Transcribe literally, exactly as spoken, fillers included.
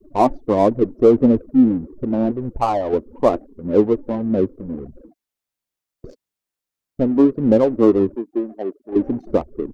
Ostrog had chosen a huge, commanding pile of crushed and overthrown masonry. Timbers and metal girders were being hastily constructed.